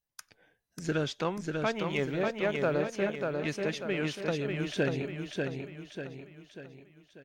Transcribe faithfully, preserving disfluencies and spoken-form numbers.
Zresztą, zresztą pani nie wie, jak dalece jesteśmy już wtajemniczeni.